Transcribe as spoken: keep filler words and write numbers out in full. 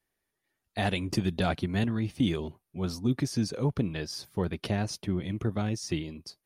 Adding to the documentary feel was Lucas's openness for the cast to improvise scenes.